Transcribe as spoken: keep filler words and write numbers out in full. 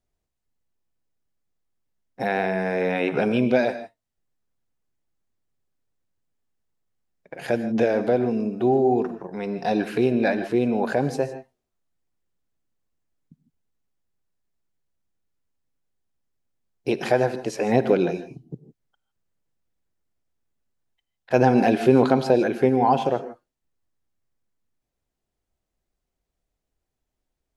آه يبقى مين بقى؟ خد بالون دور من ألفين ل ألفين وخمسة. إيه، خدها في التسعينات ولا ايه؟ خدها من ألفين وخمسة ل ألفين وعشرة.